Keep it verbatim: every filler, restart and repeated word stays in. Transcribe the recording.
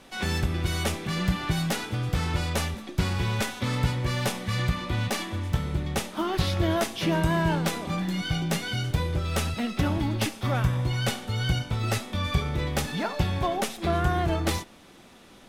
Hush now, child, and don't you cry. Young folks might understand.